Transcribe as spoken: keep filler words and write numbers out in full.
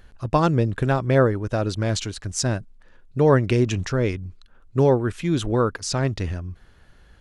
A bondman could not marry without his master's consent, nor engage in trade, nor refuse work assigned to him.